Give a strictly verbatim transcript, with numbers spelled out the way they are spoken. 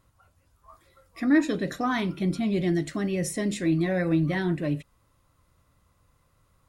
Commercial decline continued in the twentieth century, narrowing down to a